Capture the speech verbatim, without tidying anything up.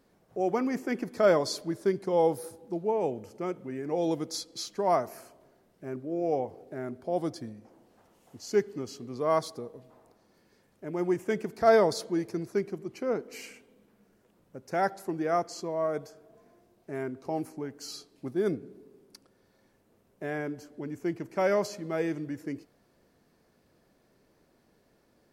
Or when we think of chaos, we think of the world, don't we, in all of its strife and war and poverty and sickness and disaster. And when we think of chaos, we can think of the church, attacked from the outside and conflicts within. And when you think of chaos, you may even be thinking